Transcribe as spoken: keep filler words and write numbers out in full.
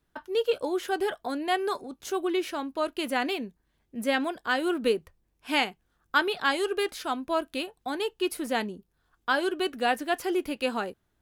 আপনি কি ঔষধের অন্যান্য উৎসগুলি সম্পর্কে জানেন, যেমন আয়ুর্বেদ? হ্যাঁ, আমি আয়ুর্বেদ সম্পর্কে অনেক কিছু জানি। আয়ুর্বেদ গাছগাছালি থেকে হয়।